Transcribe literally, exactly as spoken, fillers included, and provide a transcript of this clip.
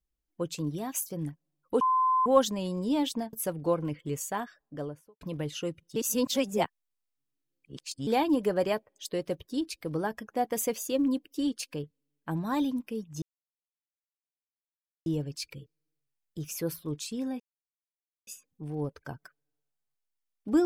Очень явственно, очень тревожно и нежно в горных лесах голосок небольшой птицы. Селяне говорят, что эта птичка была когда-то совсем не птичкой, а маленькой девочкой. И все случилось вот как. Был